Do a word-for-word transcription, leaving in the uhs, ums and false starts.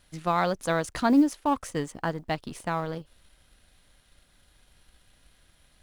These varlets are as cunning as foxes, added Becky sourly.